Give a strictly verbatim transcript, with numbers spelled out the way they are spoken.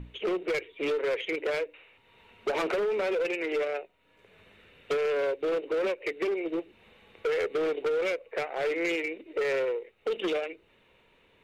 soo gaarsiiyo raashinkaas waxaan kala u mahad celinayaa dowlad goboleedka galmudug dowlad goboleedka aymiin puntland